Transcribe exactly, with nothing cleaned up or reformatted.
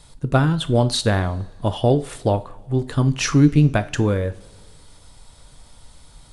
The bars once down, a whole flock will come trooping back to Earth.